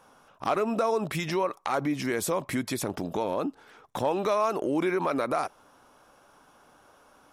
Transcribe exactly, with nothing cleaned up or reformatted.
아름다운 비주얼 아비주에서 뷰티 상품권, 건강한 오리를 만나다